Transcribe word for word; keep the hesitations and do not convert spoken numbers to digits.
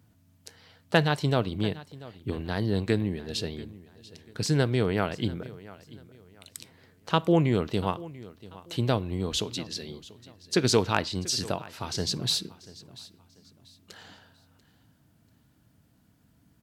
但他听到里面有男人跟女人的声音，可是呢，没有人要来应门。他拨女友的电话，听到女友手机的声音，这个时候他已经知道发生什么事。